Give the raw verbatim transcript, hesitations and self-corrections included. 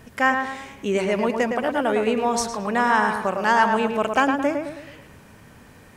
y desde muy temprano lo vivimos como una jornada muy importante